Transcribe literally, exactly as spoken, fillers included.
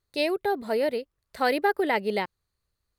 କେଉଟ ଭୟରେ ଥରିବାକୁ ଲାଗିଲା ।